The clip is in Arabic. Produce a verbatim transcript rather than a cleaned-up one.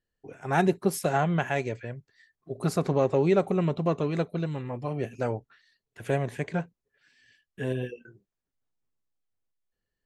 انا عندي القصه اهم حاجه، فاهم؟ والقصه تبقى طويله، كل ما تبقى طويله كل ما الموضوع بيحلو. انت فاهم الفكره؟ آه،